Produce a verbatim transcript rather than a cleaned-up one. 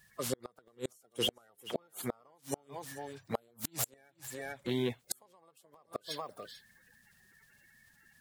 że dla tego miejsca, którzy mają wpływ na rozwój, rozwój mają wizję, wizję i tworzą lepszą wartość. wartość.